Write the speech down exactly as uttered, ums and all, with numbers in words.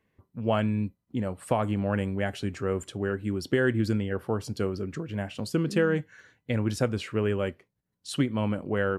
one, you know, foggy morning, we actually drove to where he was buried. He was in the Air Force, and so it was a Georgia National Cemetery. Mm-hmm. And we just had this really like sweet moment where